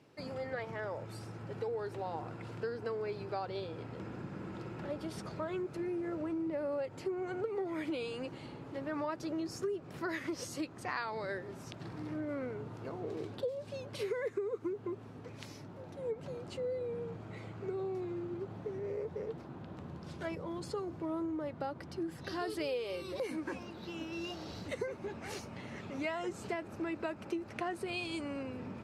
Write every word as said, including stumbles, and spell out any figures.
Are you in my house? The door is locked. There's no way you got in. I just climbed through your window at two in the morning and I've been watching you sleep for six hours. Mm, no, it can't be true. It can't be true. No. I also brung my bucktooth cousin. Yes, that's my bucktooth cousin.